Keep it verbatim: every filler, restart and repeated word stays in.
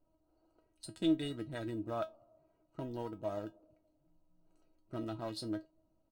So King David had him brought from Lodabar, from the house of